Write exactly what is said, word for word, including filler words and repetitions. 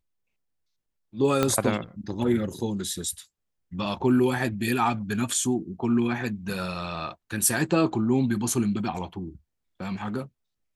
الموضوع يا اسطى انا اتغير خالص يا اسطى. بقى كل واحد بيلعب بنفسه، وكل واحد آه، كان ساعتها كلهم بيبصوا لمبابي على طول. فاهم حاجه؟